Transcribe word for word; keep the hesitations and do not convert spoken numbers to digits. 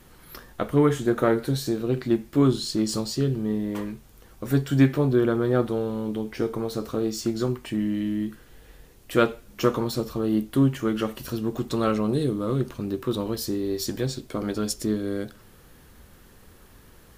Après, ouais, je suis d'accord avec toi, c'est vrai que les pauses, c'est essentiel, mais en fait, tout dépend de la manière dont, dont tu as commencé à travailler. Si, exemple, tu, tu, as, tu as commencé à travailler tôt, tu vois, que genre qu'il te reste beaucoup de temps dans la journée, bah ouais, prendre des pauses, en vrai, c'est c'est bien, ça te permet de rester, euh,